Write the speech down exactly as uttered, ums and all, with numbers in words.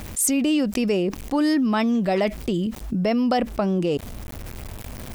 ಸಿಡಿಯುತಿವೆ full ಮಣ್ ಗಳಟ್ಟಿ ಬೆಂಬರ್ಪಂಗೆ